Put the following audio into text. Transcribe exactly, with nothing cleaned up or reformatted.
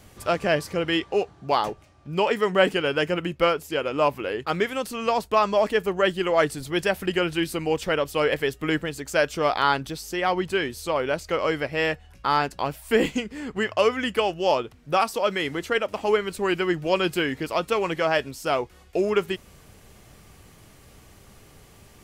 Okay, it's going to be... Oh, wow. Not even regular. They're going to be burnt together. Lovely. And moving on to the last blind market of the regular items. We're definitely going to do some more trade-ups, though, if it's blueprints, et cetera. And just see how we do. So, let's go over here. And I think we've only got one. That's what I mean. We trade up the whole inventory that we want to do. Because I don't want to go ahead and sell all of the...